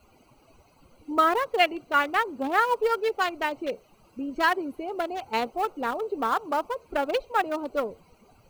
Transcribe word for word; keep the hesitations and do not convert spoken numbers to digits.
મારા ક્રેડિટ કાર્ડના ઘણા ઉપયોગી ફાયદા છે. બીજા દિવસે મને એરપોર્ટ લાઉન્જમાં મફત પ્રવેશ મળ્યો હતો.